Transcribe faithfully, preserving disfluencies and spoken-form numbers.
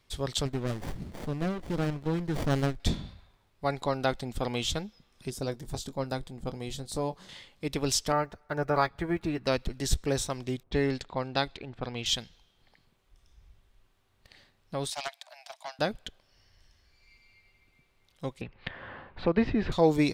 virtual device. So now here I am going to select one contact information. I select the first contact information, so it will start another activity that displays some detailed contact information. Now select another contact. Okay, so this is how we